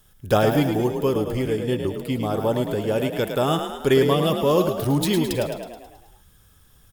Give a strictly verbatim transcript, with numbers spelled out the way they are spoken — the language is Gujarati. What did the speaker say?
ડાઇવિંગ બોર્ડ પર ઊભી રહીને ડૂબકી મારવાની તૈયારી કરતાં પ્રેમાના પગ ધ્રુજી ઉઠ્યા.